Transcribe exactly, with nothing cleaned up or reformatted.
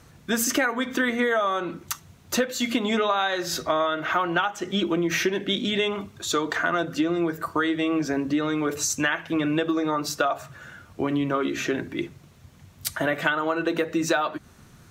This is kind of week three here on tips you can utilize on how not to eat when you shouldn't be eating. So kind of dealing with cravings and dealing with snacking and nibbling on stuff when you know you shouldn't be. And I kind of wanted to get these out